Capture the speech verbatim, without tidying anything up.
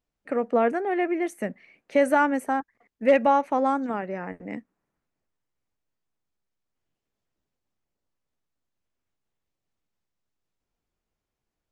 Mikroplardan ölebilirsin. Keza mesela veba falan var yani.